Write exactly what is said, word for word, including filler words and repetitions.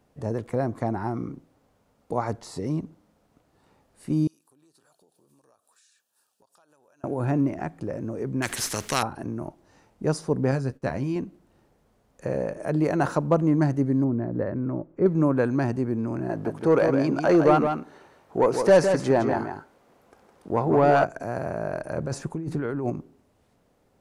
هذا الكلام كان عام واحد وتسعين في كلية الحقوق بمراكش، وقال له أنا أهنئك لأنه ابنك استطاع أنه يصفر بهذا التعيين. آه قال لي أنا خبرني المهدي بن نونة، لأنه ابنه للمهدي بن نونة الدكتور أمين أيضا هو أستاذ في الجامعة، وهو آه بس في كلية العلوم.